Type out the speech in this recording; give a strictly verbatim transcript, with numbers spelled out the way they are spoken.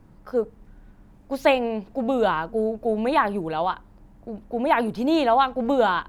คือกูเซ็งกูเบื่อกูกูไม่อยากอยู่แล้วอ่ะกูกูไม่อยากอยู่ที่นี่แล้วอ่ะกูเบื่อ